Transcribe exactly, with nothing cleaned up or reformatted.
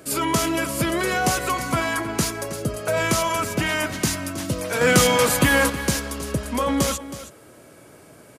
Mann, jetzt sind wir also Fame. Ey, yo, was geht? Ey, yo, was geht? Mama